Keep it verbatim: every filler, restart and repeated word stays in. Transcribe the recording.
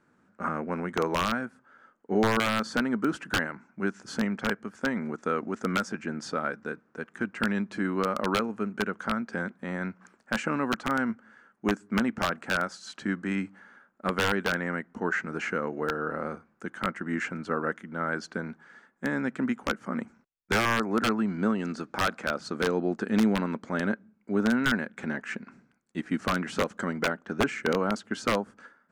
uh, when we go live, or uh, sending a boostergram with the same type of thing, with a with a message inside that, that could turn into a, a relevant bit of content, and has shown over time with many podcasts to be a very dynamic portion of the show where uh, the contributions are recognized and, and it can be quite funny. There are literally millions of podcasts available to anyone on the planet with an internet connection. If you find yourself coming back to this show, ask yourself,